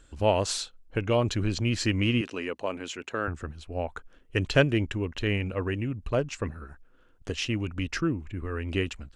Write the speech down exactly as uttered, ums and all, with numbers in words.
Voss had gone to his niece immediately upon his return from his walk, intending to obtain a renewed pledge from her that she would be true to her engagement.